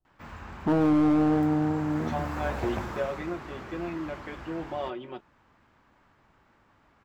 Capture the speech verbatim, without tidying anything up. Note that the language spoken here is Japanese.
うーん。考えていってあげなきゃいけないんだけど、まあ今